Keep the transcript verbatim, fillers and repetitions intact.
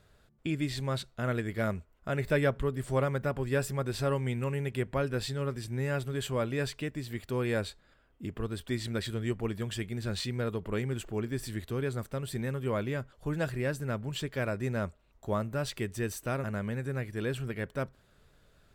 Ειδήσεις μας αναλυτικά. Ανοιχτά για πρώτη φορά μετά από διάστημα τεσσάρων μηνών είναι και πάλι τα σύνορα της Νέας Νότιας Ουαλίας και της Βικτόριας. Οι πρώτες πτήσεις μεταξύ των δύο πολιτιών ξεκίνησαν σήμερα το πρωί με τους πολίτες της Βικτόριας να φτάνουν στη Νέα Νότια Ουαλία χωρίς να χρειάζεται να μπουν σε καραντίνα. Qantas και Jetstar αναμένεται να εκτελέσουν δεκαεπτά